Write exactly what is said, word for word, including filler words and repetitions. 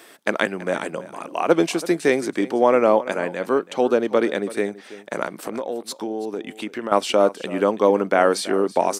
And I know I know a lot of interesting things that people want to know, and I never told anybody anything. And I'm from the old school that you keep your mouth shut and you don't go and embarrass your boss